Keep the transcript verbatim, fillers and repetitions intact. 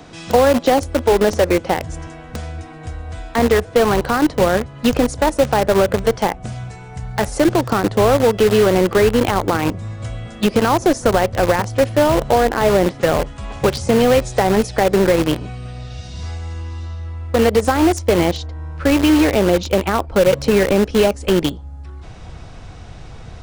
or adjust the boldness of your text. Under Fill and Contour, you can specify the look of the text. A simple contour will give you an engraving outline. You can also select a raster fill or an island fill, which simulates diamond scribe engraving. When the design is finished, preview your image and output it to your M P X eighty.